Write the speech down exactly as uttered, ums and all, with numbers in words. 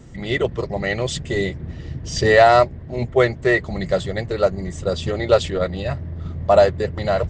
o por lo menos que sea un puente de comunicación entre la administración y la ciudadanía para determinar